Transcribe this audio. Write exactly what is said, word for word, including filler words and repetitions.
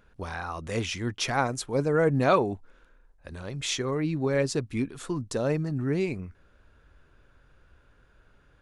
Well, there's your chance whether or no, and I'm sure he wears a beautiful diamond ring.